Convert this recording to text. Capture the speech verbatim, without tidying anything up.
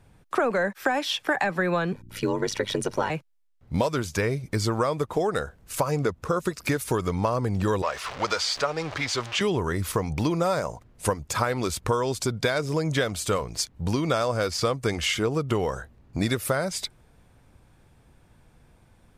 Kroger, fresh for everyone. Fuel restrictions apply. Mother's Day is around the corner. Find the perfect gift for the mom in your life with a stunning piece of jewelry from Blue Nile. From timeless pearls to dazzling gemstones, Blue Nile has something she'll adore. Need it fast?